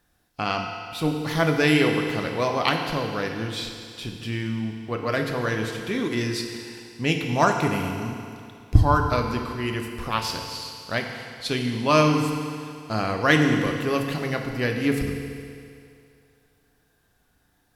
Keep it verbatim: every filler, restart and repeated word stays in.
Um, so how do they overcome it? Well, I tell writers to do, what, what I tell writers to do is make marketing part of the creative process, right? So you love uh, writing the book, you love coming up with the idea for the